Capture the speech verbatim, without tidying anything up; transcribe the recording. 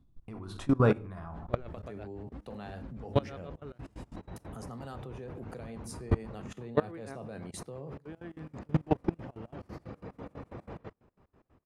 It was too late now. To ne, bohužel. A znamená to, že Ukrajinci našli nějaké slabé místo.